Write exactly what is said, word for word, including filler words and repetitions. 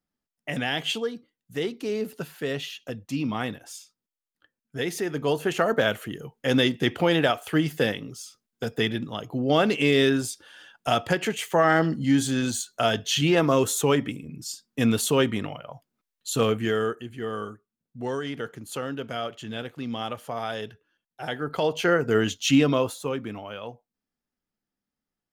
And actually, they gave the fish a D minus. They say the goldfish are bad for you. And they, they pointed out three things that they didn't like. One is uh, Petrich Farm uses uh, G M O soybeans in the soybean oil. So if you're if you're worried or concerned about genetically modified agriculture, there is G M O soybean oil